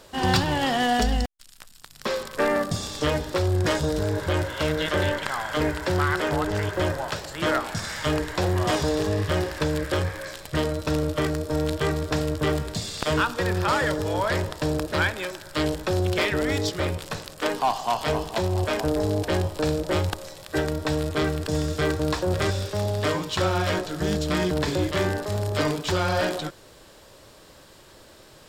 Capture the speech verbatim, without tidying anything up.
I'm getting higher, boy. Mind you, you can't reach me. Ha ha ha ha ha. Don't try to reach me, baby. Don't try to.